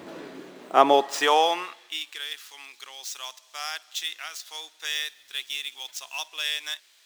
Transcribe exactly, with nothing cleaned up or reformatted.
Eine Motion, eingereicht vom Grossrat Bärtschi, S V P. Die Regierung will sie ablehnen.